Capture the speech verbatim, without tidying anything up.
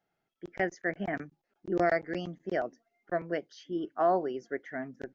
Because for him you are a green field, from which he always returns with